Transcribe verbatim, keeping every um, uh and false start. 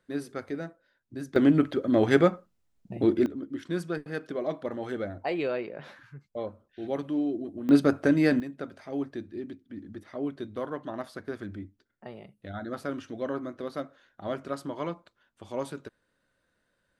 نسبة كده، نسبة منه بتبقى موهبة، ايوه وال- مش نسبة، هي بتبقى الأكبر موهبة يعني. ايوه ايوه. اه، وبرضو والنسبة التانية إن أنت بتحاول تد... إيه، بت... بتحاول تتدرب مع نفسك كده في البيت. ايوه يعني مثلا مش مجرد ما أنت مثلا عملت رسمة غلط فخلاص أنت